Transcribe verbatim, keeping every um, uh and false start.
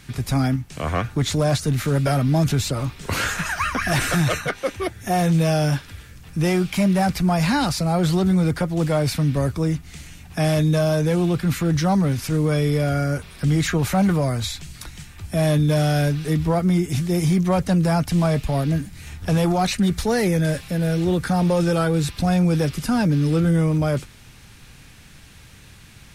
at the time, uh-huh. which lasted for about a month or so. And uh, they came down to my house, and I was living with a couple of guys from Berkeley, and uh, they were looking for a drummer through a, uh, a mutual friend of ours. And uh, they brought me. They, he brought them down to my apartment, and they watched me play in a in a little combo that I was playing with at the time in the living room of my apartment.